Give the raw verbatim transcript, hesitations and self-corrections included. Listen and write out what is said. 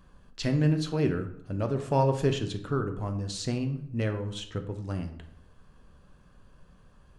Ten minutes later, another fall of fishes occurred upon this same narrow strip of land.